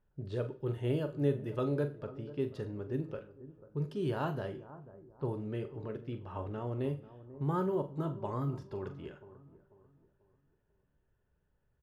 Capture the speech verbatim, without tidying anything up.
जब उन्हें अपने दिवंगत पति के जन्मदिन पर उनकी याद आई, तो उनमें उमड़ती भावनाओं ने मानो अपना बांध तोड़ दिया।